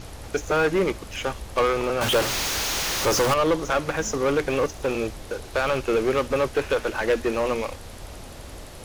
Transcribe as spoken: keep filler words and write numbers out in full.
لسه ديني كنت شايف قرار ان انا هشارك. فسبحان الله ساعات بحس بقول لك ان نقطه ان فعلا تدابير ربنا بتفرق في الحاجات دي، ان هو انا